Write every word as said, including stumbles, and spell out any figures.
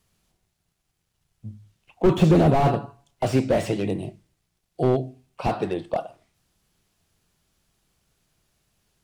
कुछ दिन बाद असी पैसे जिहड़े ने वो खाते दे विच पा दांगे।